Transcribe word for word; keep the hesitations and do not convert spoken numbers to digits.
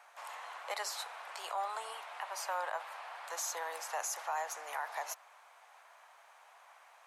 It is the only episode of this series that survives in the archives.